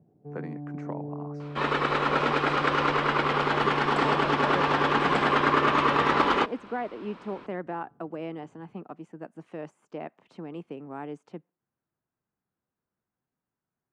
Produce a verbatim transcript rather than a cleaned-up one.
Letting it control us. It's great that you talk there about awareness, and I think obviously that's the first step to anything, right, is to